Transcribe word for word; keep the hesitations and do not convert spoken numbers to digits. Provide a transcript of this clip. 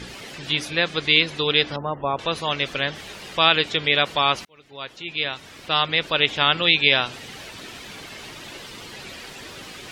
जिसलै विदेश दौरे थमां वापस औने परैंत भारत च मेरा पासपोर्ट गुआची गया तां में परेशान होई गया।